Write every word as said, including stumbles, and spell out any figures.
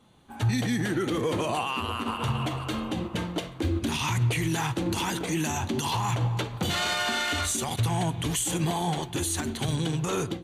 Dracula, Dracula, Dra, sortant doucement de sa tombe.